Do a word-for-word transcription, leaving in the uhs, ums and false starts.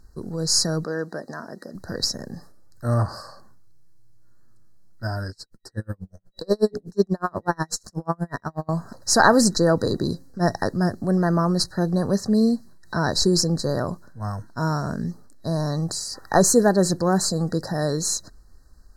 was sober but not a good person. Oh, that is terrible. It did not last long at all. So I was a jail baby. My, my, when my mom was pregnant with me, uh, she was in jail. Wow. Um, and I see that as a blessing because